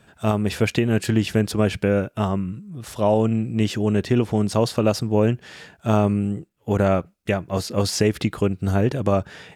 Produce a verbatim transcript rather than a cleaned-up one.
Ähm, ich verstehe natürlich, wenn zum Beispiel ähm, Frauen nicht ohne Telefon ins Haus verlassen wollen ähm, oder ja, aus, aus Safety-Gründen halt, aber